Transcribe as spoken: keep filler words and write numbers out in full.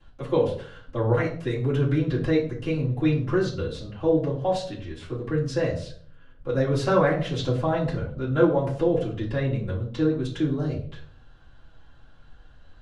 Of course, the right thing would have been to take the king and queen prisoners and hold them hostages for the princess, but they were so anxious to find her that no one thought of detaining them until it was too late.